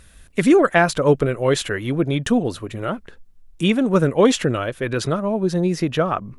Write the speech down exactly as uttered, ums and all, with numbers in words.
If you were asked to open an oyster, you would need tools, would you not? Even with an oyster knife, it is not always an easy job.